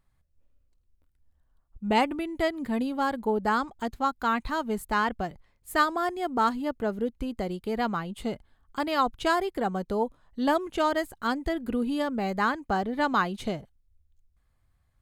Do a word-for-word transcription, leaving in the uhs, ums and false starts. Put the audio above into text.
Badminton ઘણીવાર ગોદામ અથવા કાંઠા વિસ્તાર પર સામાન્ય બાહ્ય પ્રવૃત્તિ તરીકે રમાય છે અને ઔપચારિક રમતો લંબચોરસ આંતરગૃહીય મેદાન પર રમાય છે.